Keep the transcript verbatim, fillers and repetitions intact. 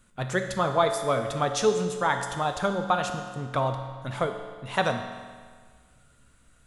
I drink to my wife's woe, to my children's rags, to my eternal banishment from God and hope and heaven.